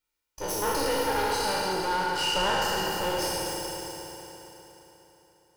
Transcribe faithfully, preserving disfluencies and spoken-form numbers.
Das Motto der Veranstaltung war „Sport im Vollzug“.